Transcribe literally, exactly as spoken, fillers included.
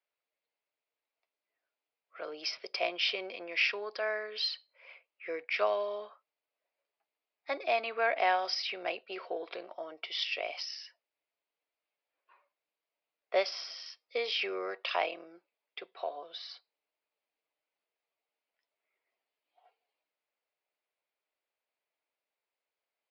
Release the tension in your shoulders, your jaw, and anywhere else you might be holding on to stress. This is your time to pause.